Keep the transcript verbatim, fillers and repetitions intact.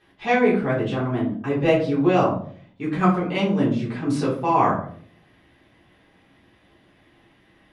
"Harry," cried the gentleman, "I beg you will. You come from England, you come so far."